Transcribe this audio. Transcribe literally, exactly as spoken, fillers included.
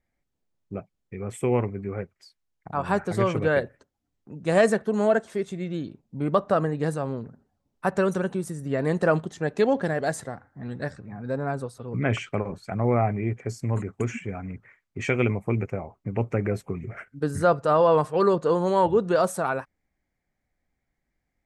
لا، يبقى صور فيديوهات، او آه، حتى حاجات صور شبه كده. فيديوهات. جهازك طول ما هو راكب في اتش دي دي بيبطأ من الجهاز عموما، حتى لو انت مركب اس اس دي. يعني انت لو ما كنتش مركبه كان هيبقى اسرع، يعني من الاخر، يعني ده اللي انا عايز اوصله لك. ماشي خلاص، يعني هو يعني ايه، تحس ان هو بيخش يعني يشغل المفعول بتاعه، يبطل الجهاز كله. بالظبط، هو مفعوله طول ما هو موجود بيأثر على